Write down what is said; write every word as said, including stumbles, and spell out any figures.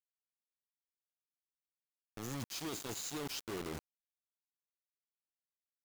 Вы че, совсем что ли?